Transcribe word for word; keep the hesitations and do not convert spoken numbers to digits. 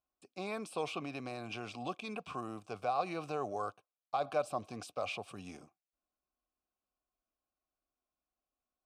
and social media managers looking to prove the value of their work, I've got something special for you.